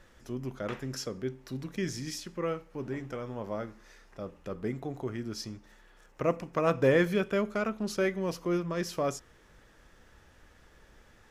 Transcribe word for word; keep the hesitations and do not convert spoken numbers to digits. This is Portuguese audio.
Tudo, o cara tem que saber tudo que existe para poder entrar numa vaga. Tá, tá bem concorrido assim. Pra, pra dev até o cara consegue umas coisas mais fáceis.